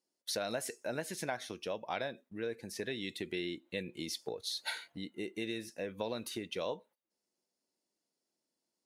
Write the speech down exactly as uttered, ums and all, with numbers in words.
So unless unless it's an actual job, I don't really consider you to be in esports. It, it is a volunteer job.